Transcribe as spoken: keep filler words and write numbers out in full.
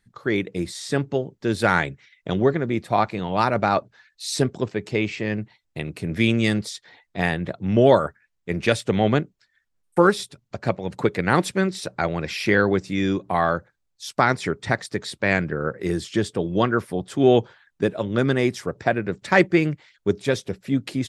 create a simple design. And we're going to be talking a lot about simplification and convenience and more in just a moment. First, a couple of quick announcements. I want to share with you our sponsor, TextExpander, is just a wonderful tool that eliminates repetitive typing with just a few keystrokes